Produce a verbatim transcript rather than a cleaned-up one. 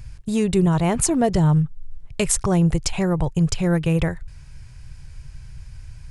"You do not answer, madame," exclaimed the terrible interrogator.